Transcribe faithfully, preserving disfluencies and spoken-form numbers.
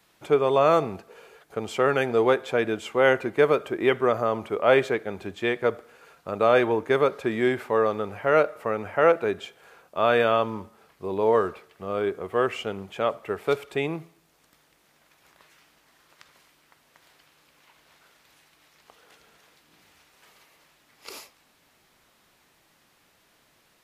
to the land, concerning the which I did swear to give it to Abraham, to Isaac, and to Jacob, and I will give it to you for an inherit for an heritage. I am the Lord. Now, a verse in chapter fifteen.